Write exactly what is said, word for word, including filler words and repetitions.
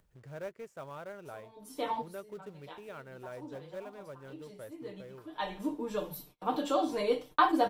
घर खे संवारण लाइ हुन कुझु मिटी आणण लाइ जंगल में वञण जो फ़ैसिलो कयो। Avec vous aujourd'hui. Avant toute chose, je vous invite à vous abonner.